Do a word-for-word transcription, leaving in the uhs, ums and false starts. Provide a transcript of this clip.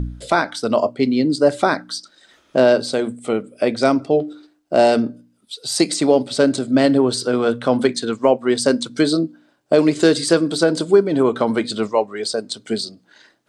facts. They're not opinions, they're facts. Uh, so, for example, um, sixty-one percent of men who are, who are convicted of robbery are sent to prison. Only thirty-seven percent of women who are convicted of robbery are sent to prison.